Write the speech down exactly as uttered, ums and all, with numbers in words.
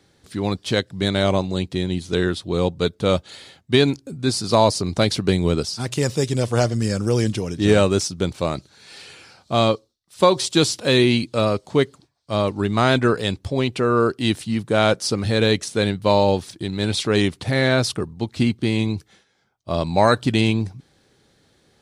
If you want to check Ben out on LinkedIn, he's there as well. But, uh, Ben, this is awesome. Thanks for being with us. I can't thank you enough for having me in. Really enjoyed it, John. Yeah, this has been fun. Uh, folks, just a uh, quick uh, reminder and pointer. If you've got some headaches that involve administrative tasks or bookkeeping, uh, marketing,